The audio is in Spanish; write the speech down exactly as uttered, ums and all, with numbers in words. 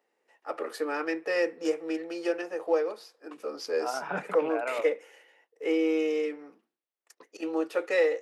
aproximadamente diez mil millones de juegos, entonces ah, como claro. que y, y mucho que